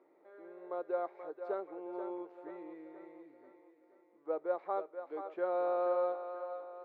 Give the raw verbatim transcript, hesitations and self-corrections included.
مدحته فيه وبحقك